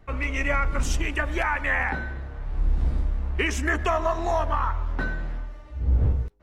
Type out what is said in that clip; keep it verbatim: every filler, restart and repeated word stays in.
Міні-реактор сидя в ямі! Із металлолома!